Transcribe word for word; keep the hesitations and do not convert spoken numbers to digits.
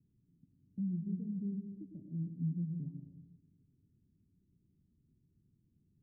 and you didn't do perfectly in this life.